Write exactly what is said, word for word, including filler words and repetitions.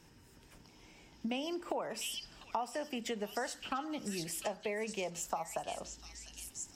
Main Course also featured the first prominent use of Barry Gibb's falsetto.